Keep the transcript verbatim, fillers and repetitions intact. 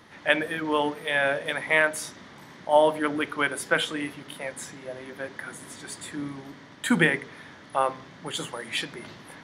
and it will uh, enhance all of your liquid, especially if you can't see any of it because it's just too too big, um, which is where you should be.